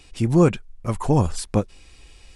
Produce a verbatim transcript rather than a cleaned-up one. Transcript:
He would, of course, but